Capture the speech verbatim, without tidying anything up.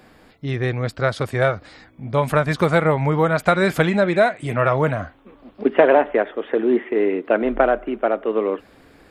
y de nuestra sociedad. Don Francisco Cerro, muy buenas tardes, feliz Navidad y enhorabuena. Muchas gracias, José Luis, eh, también para ti y para todos los